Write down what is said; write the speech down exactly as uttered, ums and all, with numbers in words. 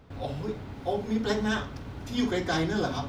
อ๋อโอ้มีแปลงนาที่อยู่ไกลๆนั่นเหรอครับ